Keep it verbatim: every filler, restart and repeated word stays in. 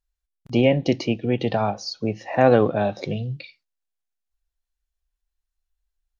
The entity greeted us with "Hello, Earthling".